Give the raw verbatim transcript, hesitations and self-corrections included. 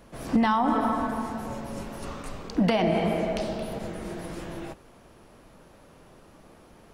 Now, then.